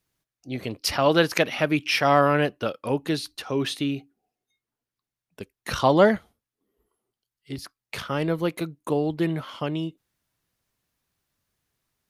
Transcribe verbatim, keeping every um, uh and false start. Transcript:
You can tell that it's got heavy char on it. The oak is toasty. The color is kind of like a golden honey